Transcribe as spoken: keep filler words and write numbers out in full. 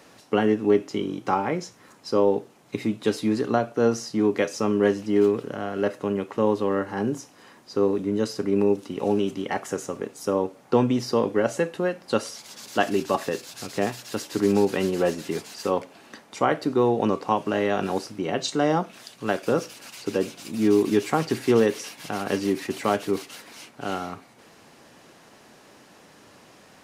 blend it with the dyes. So if you just use it like this, you will get some residue uh, left on your clothes or hands. So you just remove the only the excess of it. So don't be so aggressive to it, just lightly buff it, okay, just to remove any residue. So try to go on the top layer and also the edge layer like this, so that you you're trying to feel it uh, as if you try to uh,